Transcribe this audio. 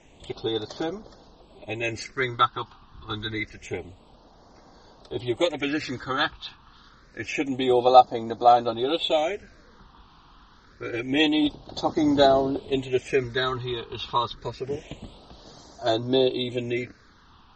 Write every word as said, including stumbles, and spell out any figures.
to clear the trim, and then spring back up underneath the trim. If you've got the position correct, it shouldn't be overlapping the blind on the other side, but it may need tucking down into the trim down here as far as possible, and may even need